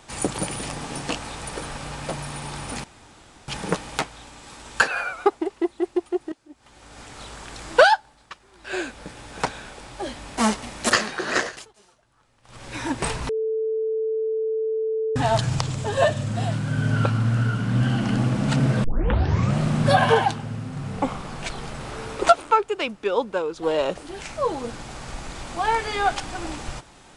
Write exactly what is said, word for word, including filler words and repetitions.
What the fuck did they build those with? No. Why are they not coming?